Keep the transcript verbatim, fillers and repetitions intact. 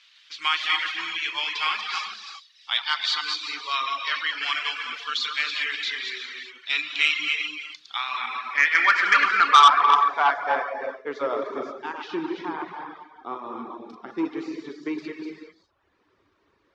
This is my favorite movie of all time. I absolutely love every one of them, from the first Avenger to Endgame. Um, and, and what's amazing about it is the fact that there's a this action-packed, um, I think just just basic